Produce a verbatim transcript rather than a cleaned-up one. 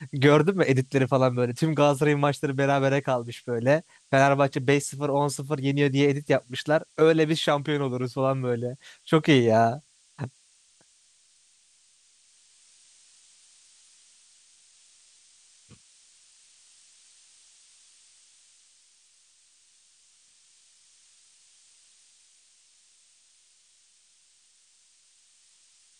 Gördün mü editleri falan böyle? Tüm Galatasaray'ın maçları berabere kalmış böyle. Fenerbahçe beş sıfır on sıfır yeniyor diye edit yapmışlar. Öyle biz şampiyon oluruz falan böyle. Çok iyi ya.